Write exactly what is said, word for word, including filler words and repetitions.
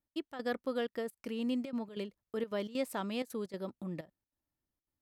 ഈ പകർപ്പുകൾക്ക് സ്ക്രീനിൻ്റെ മുകളിൽ ഒരു വലിയ സമയ സൂചകം ഉണ്ട്.